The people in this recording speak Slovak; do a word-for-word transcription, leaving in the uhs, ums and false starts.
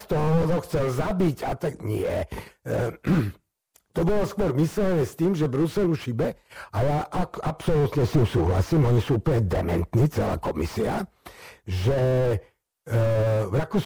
toho chcel zabiť a tak nie. To bolo skôr myslené s tým, že Bruselu šibe a ja ak, absolútne s tým súhlasím, oni sú úplne dementní, celá komisia, že e, v Rakúsku